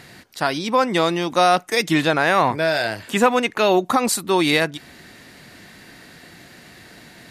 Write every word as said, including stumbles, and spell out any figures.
자, 이번 연휴가 꽤 길잖아요. 네. 기사 보니까 오캉스도 예약이